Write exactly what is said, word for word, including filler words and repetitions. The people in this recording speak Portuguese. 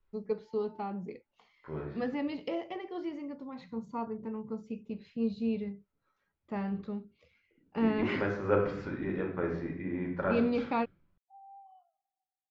do que a pessoa está a dizer. Pois. Mas é, mesmo, é, é naqueles dias em que eu estou mais cansada, então não consigo tipo, fingir tanto. E, uh, e começas a perceber, e, e, e, e, e a minha cara